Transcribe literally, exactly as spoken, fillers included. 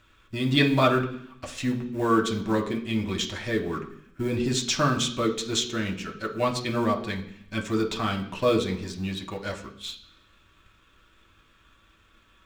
The Indian muttered a few words in broken English to Hayward, who in his turn spoke to the stranger, at once interrupting and for the time closing his musical efforts.